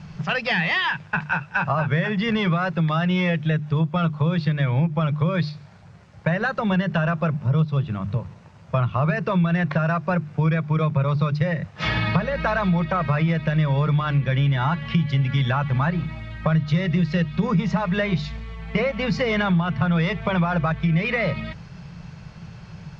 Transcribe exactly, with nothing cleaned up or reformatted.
સળગ્યા હે આ વેલજીની વાત માનીએ એટલે તું પણ ખુશ અને હું પણ ખુશ. પહેલા તો મને તારા પર ભરોસો જ નહોતો, પણ હવે તો મને તારા પર પૂરેપૂરો ભરોસો છે. ભલે તારા મોટા ભાઈએ તને ઓરમાન ગણીને આખી જિંદગી લાત મારી, પણ જે દિવસે તું હિસાબ લઈશ તે દિવસે એના માથાનો એક પણ વાળ બાકી નહીં રહે.